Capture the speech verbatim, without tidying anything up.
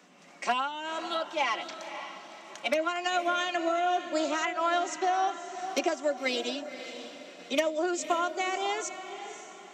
Come look at it. Anybody want to know why in the world we had an oil spill? Because we're greedy. You know whose fault that is?